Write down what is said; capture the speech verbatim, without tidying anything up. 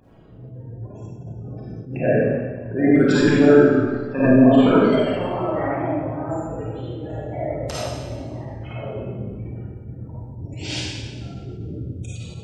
Okay, any particular thing?